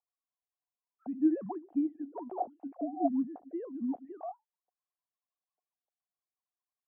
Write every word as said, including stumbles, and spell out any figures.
De la moitié cependant se trouve au monastère de Montferrat.